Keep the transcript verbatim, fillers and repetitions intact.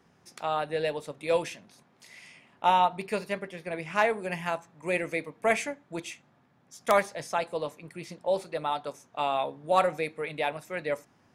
uh, the levels of the oceans. Uh, because the temperature is going to be higher, we're going to have greater vapor pressure, which starts a cycle of increasing also the amount of uh, water vapor in the atmosphere. Therefore,